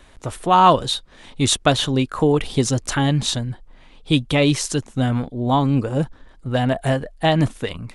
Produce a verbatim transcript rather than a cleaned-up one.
The flowers especially caught his attention. He gazed at them longer than at anything.